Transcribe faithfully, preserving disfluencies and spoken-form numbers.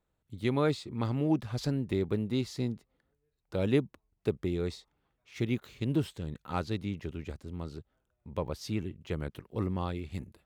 یِم ٲسۍ محمود حسن دیوبندی سٕنٛدۍ طٲلب تہٕ بیٚیہِ ٲسۍ شریٖک ہندوستٲنی آزٲدی جدوجہدس منٛز بواسیٖلہٕ جمعیت عُلماء ہند۔